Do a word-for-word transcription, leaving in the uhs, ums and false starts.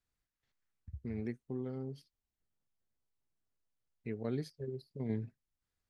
Películas. Igual y sí he visto.